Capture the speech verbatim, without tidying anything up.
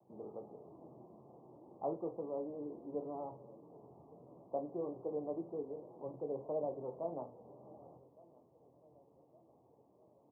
ಇದ್ರ ಬಗ್ಗೆ. ಅದಕ್ಕೋಸ್ಕರ ಇದನ್ನ ತನಿಖೆ ಒಂದು ಕಡೆ ನಡೀತಾ ಇದೆ, ಒಂದು ಕಡೆ ಎಫ್ ಐ ಆರ್ ಆಗಿರೋ ಕಾರಣ